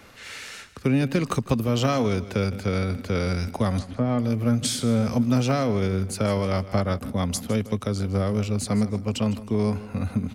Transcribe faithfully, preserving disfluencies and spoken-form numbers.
które nie tylko podważały te, te, te kłamstwa, ale wręcz obnażały cały aparat kłamstwa i pokazywały, że od samego początku